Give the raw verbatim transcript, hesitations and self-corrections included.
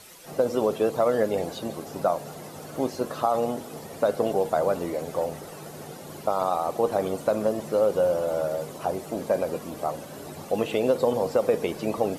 但是我觉得台湾人民很清楚知道，富士康在中国百万的员工，那郭台铭三分之二的财富在那个地方。我们选一个总统是要被北京控